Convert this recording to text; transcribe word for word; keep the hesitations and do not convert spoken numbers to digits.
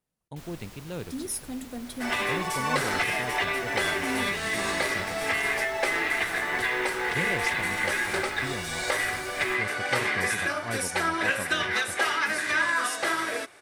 On kuitenkin löydöksiä. Olisiko mahdollista päättää kokeilun verestä mitattavat biomassat, jotka kertoisivat aivovuoden vakavuudesta?